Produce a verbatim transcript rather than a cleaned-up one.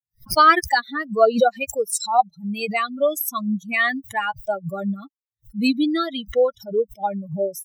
व्यापार कहाँ गइरहेको छ भन्ने राम्रो संज्ञान प्राप्त गर्न विभिन्न रिपोर्टहरू पढ्नुहोस्।